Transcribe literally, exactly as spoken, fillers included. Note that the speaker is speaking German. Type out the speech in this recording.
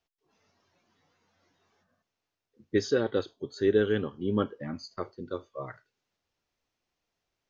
Bisher hat das Prozedere noch niemand ernsthaft hinterfragt.